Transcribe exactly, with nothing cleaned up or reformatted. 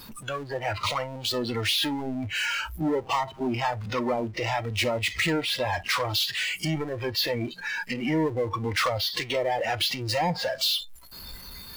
those that have claims, those that are suing, will possibly have the right to have a judge pierce that trust, even if it's a an irrevocable trust, to get at Epstein's assets.